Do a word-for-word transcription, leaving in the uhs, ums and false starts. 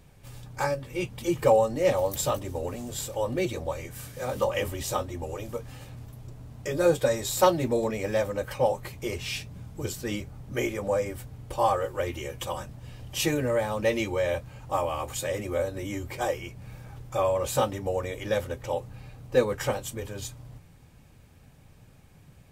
And it, it'd go on there on Sunday mornings on medium wave. Uh, not every Sunday morning, but in those days, Sunday morning, eleven o'clock-ish, was the medium wave pirate radio time. Tune around anywhere, oh, I would say anywhere in the U K, uh, on a Sunday morning at eleven o'clock, there were transmitters